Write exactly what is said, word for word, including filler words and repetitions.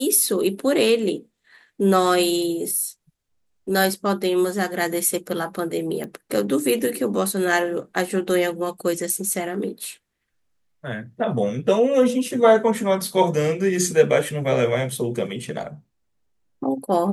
isso e por ele. Nós nós podemos agradecer pela pandemia, porque eu duvido que o Bolsonaro ajudou em alguma coisa, sinceramente. É, tá bom. Então a gente vai continuar discordando e esse debate não vai levar em absolutamente nada. Concordo.